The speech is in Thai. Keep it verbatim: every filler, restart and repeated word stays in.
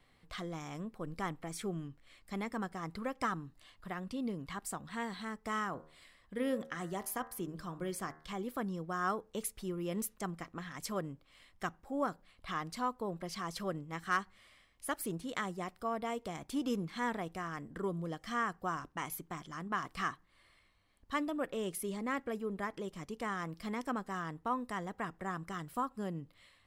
แถลงผลการประชุมคณะกรรมการธุรกรรมครั้งที่ หนึ่งทับสองพันห้าร้อยห้าสิบเก้า เรื่องอายัดทรัพย์สินของบริษัท California Wow Experience จำกัดมหาชนกับพวกฐานฉ้อโกงประชาชนนะคะทรัพย์สินที่อายัดก็ได้แก่ที่ดินห้ารายการรวมมูลค่ากว่าแปดสิบแปดล้านบาทค่ะพันตำรวจเอกศรีหนาถประยุรรัตน์เลขาธิการคณะกรรมการป้องกันและปราบปรามการฟอกเงิน